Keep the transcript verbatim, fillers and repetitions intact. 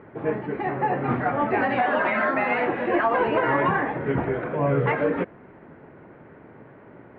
Elevator bay. Elevator.